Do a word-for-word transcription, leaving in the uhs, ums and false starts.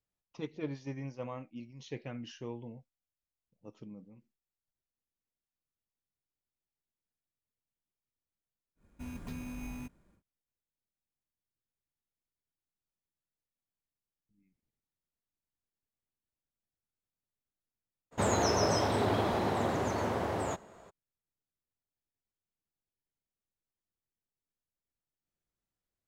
Tekrar izlediğin zaman ilgini çeken bir şey oldu mu? Hatırladın.